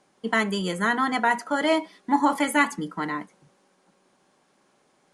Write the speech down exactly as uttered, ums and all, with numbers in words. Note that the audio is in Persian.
فریبندهی زنان بدکاره محافظت میکند.